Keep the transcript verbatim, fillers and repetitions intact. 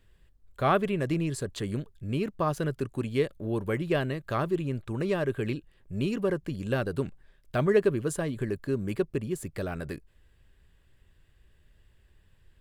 காவிரி நதிநீர் சர்ச்சையும் நீர்ப்பாசனத்திற்குரிய ஓர் வழியான காவிரியின் துணையாறுகளில் நீர்வரத்து இல்லாததும் தமிழக விவசாயிகளுக்கு மிகப்பெரிய சிக்கலானது.